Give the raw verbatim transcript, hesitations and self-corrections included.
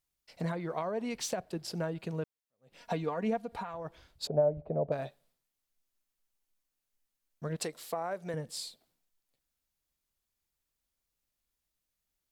and how you're already accepted, so now you can live differently. How you already have the power, so now you can obey. We're going to take five minutes